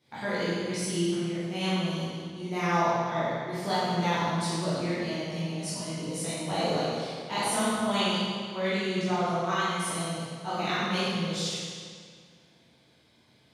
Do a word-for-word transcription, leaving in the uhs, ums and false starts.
hurt that you received from your family, you now are reflecting that onto what you're in and thinking it's going to be the same way. Like, at some point, where do you draw the line in saying, "Okay, I'm making this